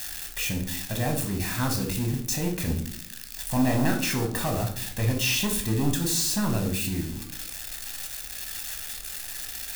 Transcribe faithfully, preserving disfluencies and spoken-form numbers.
At every hazard he had taken. From their natural colour they had shifted into a sallow hue.